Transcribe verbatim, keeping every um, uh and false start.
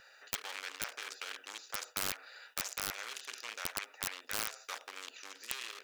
که با ملت اسرائیل دوست هستن و سرنوشتشون در هم تنیده است و خونریزی